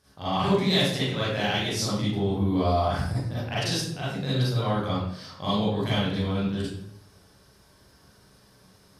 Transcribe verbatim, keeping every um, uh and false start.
Uh, I hope you guys take it like that. I get some people who, uh, I just, I think they missed the mark on, on what we're kind of doing. There's